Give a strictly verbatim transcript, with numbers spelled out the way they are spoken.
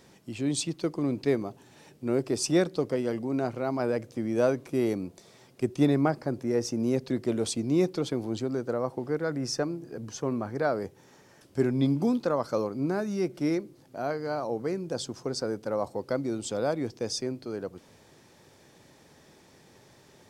Y yo insisto con un tema, no es que es cierto que hay algunas ramas de actividad que, que tienen más cantidad de siniestros y que los siniestros en función del trabajo que realizan son más graves, pero ningún trabajador, nadie que haga o venda su fuerza de trabajo a cambio de un salario está exento de la...